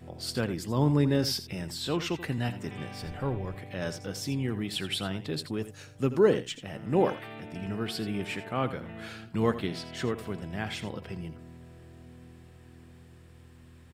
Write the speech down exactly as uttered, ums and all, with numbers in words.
studies loneliness and social connectedness in her work as a senior research scientist with The Bridge at N O R C at the University of Chicago. N O R C is short for the National Opinion